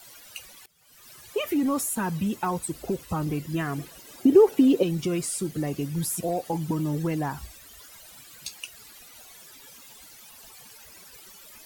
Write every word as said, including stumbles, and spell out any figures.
If you no sabi how to cook pounded yam, you no fit enjoy soup like egusi or ogbono wella.